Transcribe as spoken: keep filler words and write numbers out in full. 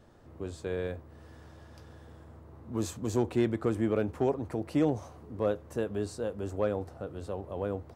was uh, was was okay because we were in port in Kilkeel, but it was it was wild. It was a, a wild